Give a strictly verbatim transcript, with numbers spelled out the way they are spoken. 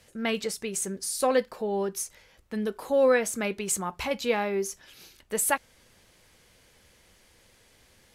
may just be some solid chords, then the chorus may be some arpeggios, the second